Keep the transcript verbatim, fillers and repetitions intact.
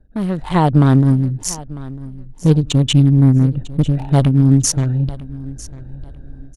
I have had my moments, Lady Georgina murmured, with her head on one side.